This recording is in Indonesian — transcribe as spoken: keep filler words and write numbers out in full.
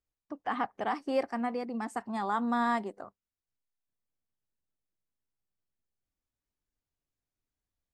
Untuk tahap terakhir karena dia dimasaknya lama gitu.